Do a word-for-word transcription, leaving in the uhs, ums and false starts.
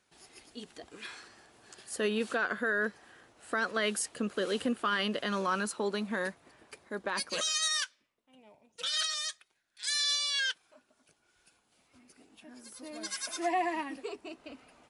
eat them. So you've got her front legs completely confined, and Alana's holding her her back leg. I know. I'm so sad.